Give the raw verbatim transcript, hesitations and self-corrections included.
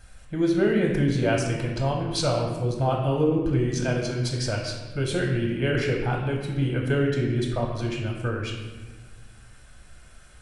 He was very enthusiastic, and Tom himself was not a little pleased at his own success, though certainly the airship had looked to be a very dubious proposition at first.